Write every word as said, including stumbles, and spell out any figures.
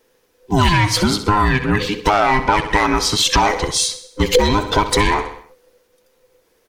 Leaves was buried where he died by Dennis Estratus, the king of Platea.